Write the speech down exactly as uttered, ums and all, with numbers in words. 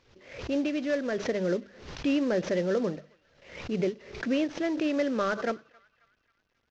Individual മത്സരങ്ങളും team മത്സരങ്ങളുമുണ്ട്. ഇതിൽ Queensland ടീമിൽ മാത്രം